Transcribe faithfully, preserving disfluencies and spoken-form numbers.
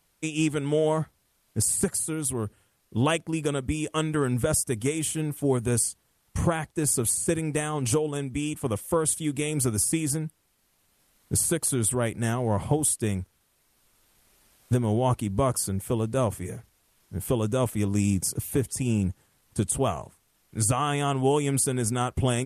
even more. The Sixers were likely going to be under investigation for this practice of sitting down Joel Embiid for the first few games of the season. The Sixers right now are hosting the Milwaukee Bucks in Philadelphia. And Philadelphia leads fifteen to twelve. Zion Williamson is not playing.